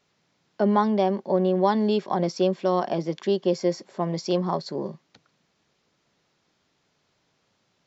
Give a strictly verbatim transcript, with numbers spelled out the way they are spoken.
among them only one lived on the same floor as the three cases from the same household